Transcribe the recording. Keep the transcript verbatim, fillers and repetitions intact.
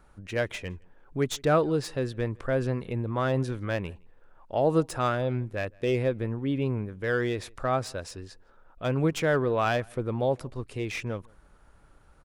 objection, which doubtless has been present in the minds of many, all the time that they have been reading the various processes on which I rely for the multiplication of